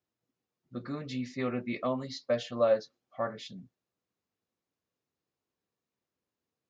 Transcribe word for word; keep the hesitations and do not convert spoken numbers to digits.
Bagunji fielded the only specialized partisan.